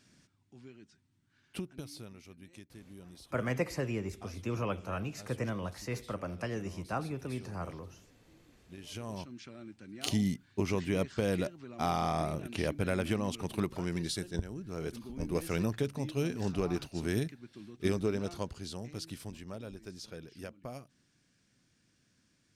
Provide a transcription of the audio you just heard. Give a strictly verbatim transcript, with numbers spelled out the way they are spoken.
Toute personne aujourd'hui qui est élue en Israël... Permet accedir a dispositius electrònics que tenen l'accés per pantalla digital i utilitzar-los. Les gens qui aujourd'hui appellent à, qui appellent à la violence contre le Premier ministre Netanyahou doivent être, on doit faire une enquête contre eux, on doit les trouver et on doit les mettre en prison parce qu'ils font du mal à l'État d'Israël. Il n'y a pas